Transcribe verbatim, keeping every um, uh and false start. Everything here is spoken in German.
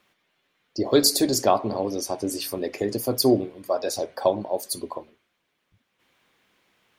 Die Holztür des Gartenhauses hatte sich von der Kälte verzogen und war deshalb kaum aufzubekommen.